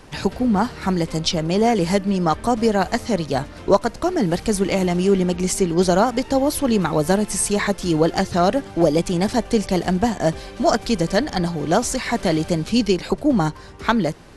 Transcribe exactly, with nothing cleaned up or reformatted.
الحكومة حملة شاملة لهدم مقابر أثرية. وقد قام المركز الإعلامي لمجلس الوزراء بالتواصل مع وزارة السياحة والآثار والتي نفت تلك الأنباء، مؤكدة أنه لا صحة لتنفيذ الحكومة حملة